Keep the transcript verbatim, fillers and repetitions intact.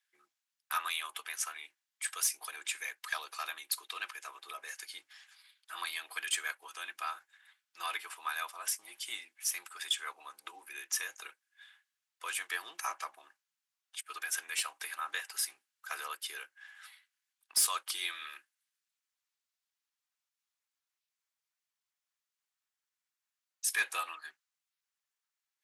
Amanhã eu tô pensando em, tipo assim, quando eu tiver, porque ela claramente escutou, né, porque tava tudo aberto aqui. Amanhã, quando eu estiver acordando e pá, na hora que eu for malhar, eu falo assim, aqui, sempre que você tiver alguma dúvida, etcétera, pode me perguntar, tá bom? Tipo, eu tô pensando em deixar um terreno aberto, assim, caso ela queira. Só que... espetando, né?